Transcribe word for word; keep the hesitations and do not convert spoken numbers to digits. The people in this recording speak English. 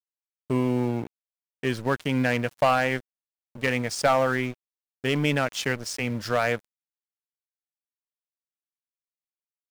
who is working nine to five, getting a salary, they may not share the same drive